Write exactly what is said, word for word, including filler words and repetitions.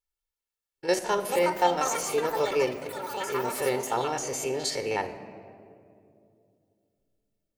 No está enfrenta a un asesino corriente, sino frente a un asesino serial.